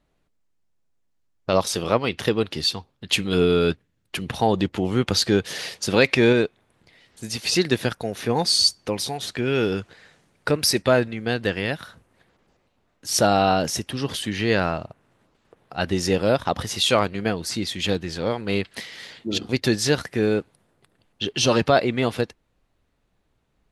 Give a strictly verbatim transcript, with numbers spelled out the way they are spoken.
Alors c'est vraiment une très bonne question. Tu me, tu me prends au dépourvu parce que c'est vrai que c'est difficile de faire confiance dans le sens que euh, comme c'est pas un humain derrière, ça, c'est toujours sujet à, à des erreurs. Après, c'est sûr, un humain aussi est sujet à des erreurs, mais j'ai Mm. envie de te dire que j- j'aurais pas aimé en fait